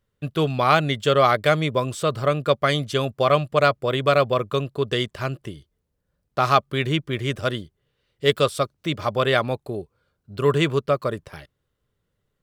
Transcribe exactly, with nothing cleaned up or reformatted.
କିନ୍ତୁ ମା' ନିଜର ଆଗାମୀ ବଂଶଧରଙ୍କ ପାଇଁ ଯେଉଁ ପରମ୍ପରା ପରିବାରବର୍ଗଙ୍କୁ ଦେଇଥାନ୍ତି, ତାହା ପିଢ଼ି ପିଢ଼ି ଧରି ଏକ ଶକ୍ତି ଭାବରେ ଆମକୁ ଦୃଢ଼ୀଭୂତ କରିଥାଏ ।